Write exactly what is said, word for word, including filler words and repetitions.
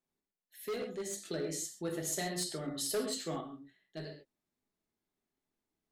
Fill this place with a sandstorm so strong that it